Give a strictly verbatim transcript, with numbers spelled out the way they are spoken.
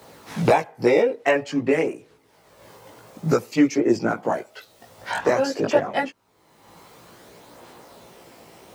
Back then and today, the future is not bright. That's the challenge.